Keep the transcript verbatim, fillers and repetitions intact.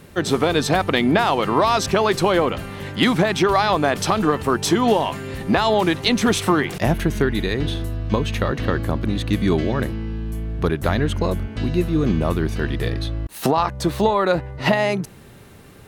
event is happening now at Roz Kelly Toyota. You've had your eye on that Tundra for too long. Now own it interest-free. After thirty days, most charge card companies give you a warning. But at Diners Club, we give you another thirty days. Flock to Florida, hang